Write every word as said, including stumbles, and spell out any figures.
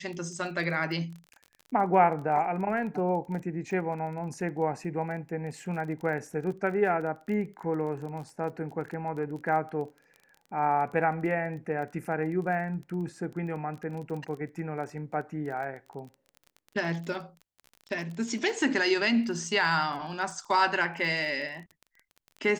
centosessanta gradi? Ma guarda, al momento, come ti dicevo, non, non seguo assiduamente nessuna di queste, tuttavia da piccolo sono stato in qualche modo educato a- per ambiente a tifare Juventus, quindi ho mantenuto un pochettino la simpatia, ecco. Certo, certo. Si pensa che la Juventus sia una squadra che, che